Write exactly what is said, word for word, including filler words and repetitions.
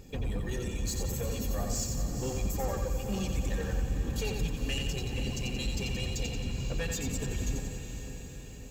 It would be a really useful filling for us moving forward, but we need to get her. We can't keep maintaining, maintain, maintain, maintain. Eventually it's going to be too